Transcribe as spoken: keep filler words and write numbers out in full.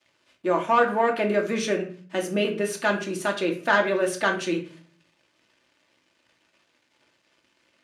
Your hard work and your vision has made this country such a fabulous country.